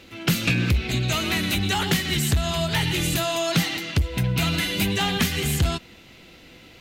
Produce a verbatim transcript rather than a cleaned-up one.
Donne di donne di sole, di sole.